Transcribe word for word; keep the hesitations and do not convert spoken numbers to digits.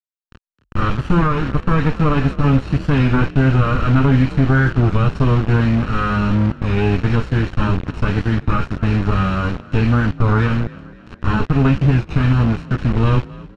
Uh, before, I, before I get to it, I just wanted to say that there's a, another YouTuber who's also doing um, a video series called the Sega Dream Plus. His name's uh, Gamer Emporium. I'll put a link to his channel in the description below.